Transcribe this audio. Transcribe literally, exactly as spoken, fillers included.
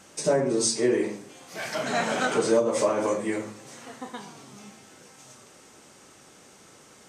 times as scary because the other five on you.